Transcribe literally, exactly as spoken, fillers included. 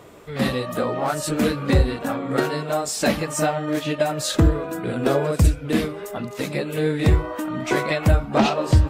The ones who admit it, I'm running on seconds, I'm rigid, I'm screwed, don't know what to do. I'm thinking of you, I'm drinking up bottles and